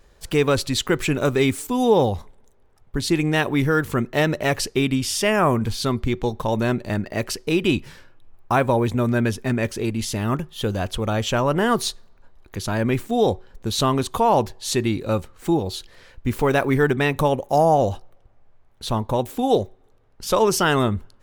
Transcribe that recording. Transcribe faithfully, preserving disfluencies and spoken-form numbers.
Gave us Description of a Fool. Preceding that, we heard from M X eighty Sound. Some people call them M X eighty. I've always known them as M X eighty Sound, so that's what I shall announce, because I am a fool. The song is called City of Fools. Before that, we heard a band called All, a song called Fool. Soul Asylum,